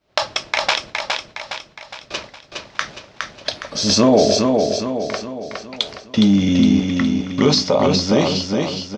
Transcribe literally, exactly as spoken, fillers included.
So, so, so, so, die Bürste an sich